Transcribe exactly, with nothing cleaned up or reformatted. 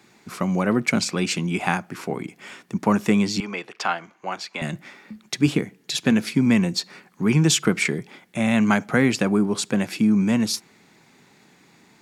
from whatever translation you have before you. The important thing is you made the time, once again, to be here, to spend a few minutes reading the scripture. And my prayer is that we will spend a few minutes